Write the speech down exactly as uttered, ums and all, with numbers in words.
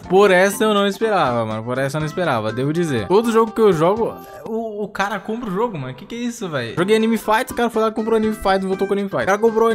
Por essa eu não esperava, mano. Por essa eu não esperava, devo dizer. Todo jogo que eu jogo, o, o cara compra o jogo, mano. Que que é isso, velho? Joguei Anime Fights, o cara foi lá e comprou Anime Fights, voltou com Anime Fights. O cara comprou